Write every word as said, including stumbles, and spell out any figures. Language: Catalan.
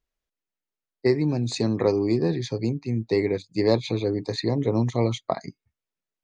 Té dimensions reduïdes i sovint integra diverses habitacions en un sol espai.